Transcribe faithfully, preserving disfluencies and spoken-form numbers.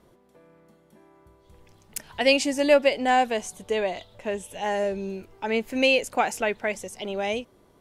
I think she was a little bit nervous to do it because, um, I mean, for me it's quite a slow process anyway.